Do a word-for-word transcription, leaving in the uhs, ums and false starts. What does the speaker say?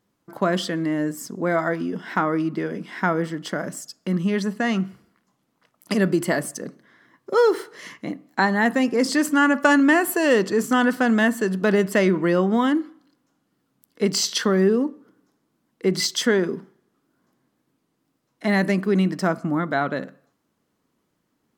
question is, where are you? How are you doing? How is your trust? And here's the thing. It'll be tested. Oof. And, and I think it's just not a fun message. It's not a fun message, but it's a real one. It's true. It's true. And I think we need to talk more about it.